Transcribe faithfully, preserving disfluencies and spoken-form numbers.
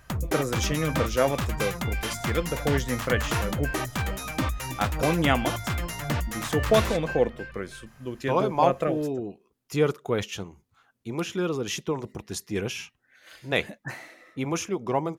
разрешение от държавата да протестират, да ходиш да им пречиш. Да глупост. Ако нямат, би се оплакал на хората от правителството да отидат да правят работата. Това е малко tiered question. Имаш ли разрешително да протестираш? Не. Имаш ли огромен